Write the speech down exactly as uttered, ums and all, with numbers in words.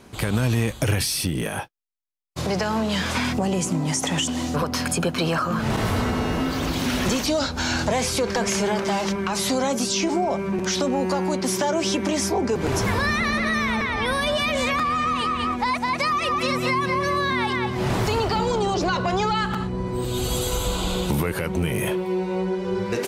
канале «Россия». Беда у меня. Болезнь у меня страшная. Вот, к тебе приехала. Дитё растет, как сирота. А все ради чего? Чтобы у какой-то старухи прислугой быть. Мама, не уезжай! Останься со мной! Ты никому не нужна, поняла? Выходные. Это